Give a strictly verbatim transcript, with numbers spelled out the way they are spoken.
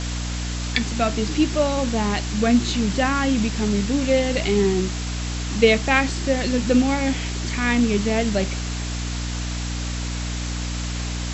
It's about these people that once you die, you become rebooted, and they're faster. The, the more time you're dead, like